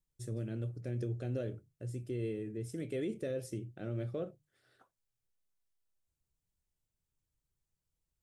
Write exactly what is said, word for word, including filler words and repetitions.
Entonces, bueno, ando justamente buscando algo. Así que decime qué viste, a ver si a lo mejor.